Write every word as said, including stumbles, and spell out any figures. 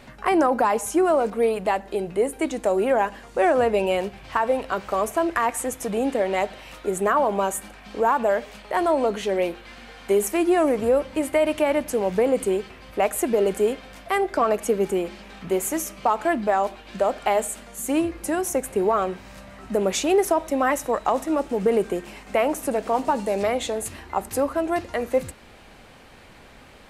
I know, guys, you will agree that in this digital era we're living in, having a constant access to the internet is now a must, rather than a luxury. This video review is dedicated to mobility, flexibility and connectivity. This is Packard Bell S C two sixty-one. The machine is optimized for ultimate mobility thanks to the compact dimensions of two hundred fifty